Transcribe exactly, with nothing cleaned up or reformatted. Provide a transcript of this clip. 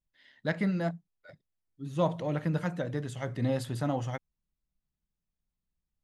لكن بالظبط اه، لكن دخلت اعدادي صاحبت ناس في سنه وصاحبت.